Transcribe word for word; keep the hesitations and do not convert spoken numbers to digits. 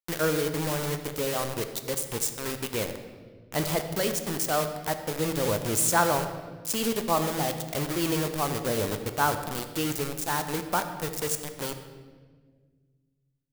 early in the morning of the day on which this history began, and had placed himself at the window of his salon, seated upon the ledge and leaning upon the rail of the balcony, gazing sadly but persistently